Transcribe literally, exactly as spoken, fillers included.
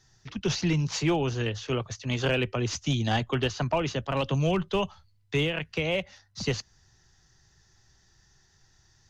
tutto silenziose sulla questione Israele-Palestina. Ecco, il del San Paoli si è parlato molto perché si è